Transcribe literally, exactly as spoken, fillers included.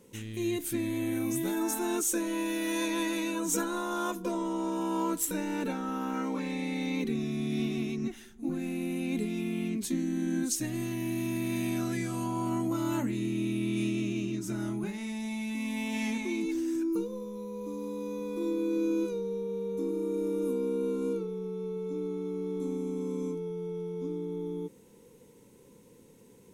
It fills the sails of boats that are waiting, waiting to sail your worries away.